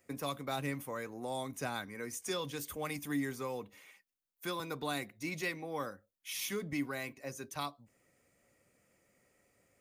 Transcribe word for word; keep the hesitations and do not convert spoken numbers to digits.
Been talking about him for a long time. You know, he's still just twenty-three years old. Fill in the blank. D J Moore should be ranked as a top